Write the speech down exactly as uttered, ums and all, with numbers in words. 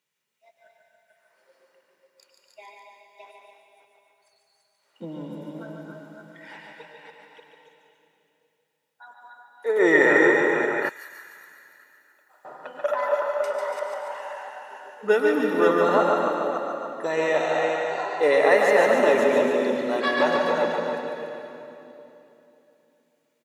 Mmm. Iya. Berarti beberapa hal kayak AI sekarang lagi banget